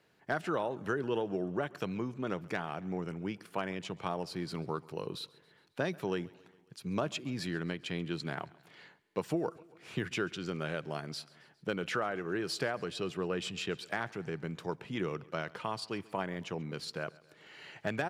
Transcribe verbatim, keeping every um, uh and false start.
After all, very little will wreck the movement of God more than weak financial policies and workflows. Thankfully, it's much easier to make changes now, before your church is in the headlines, than to try to reestablish those relationships after they've been torpedoed by a costly financial misstep. And that